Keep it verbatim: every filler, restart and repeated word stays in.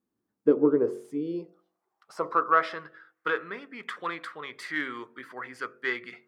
that we're going to see some progression, but it may be twenty twenty-two before he's a big